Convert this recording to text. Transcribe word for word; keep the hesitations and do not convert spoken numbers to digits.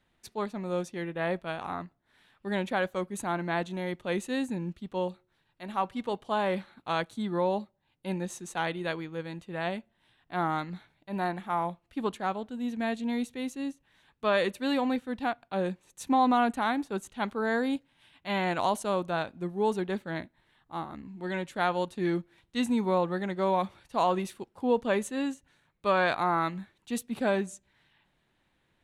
explore some of those here today, but um, we're going to try to focus on imaginary places and people and how people play a key role in this society that we live in today, um, and then how people travel to these imaginary spaces. But it's really only for te- a small amount of time, so it's temporary, and also the, the rules are different. Um, we're going to travel to Disney World. We're going to go to all these f- cool places, but um, just because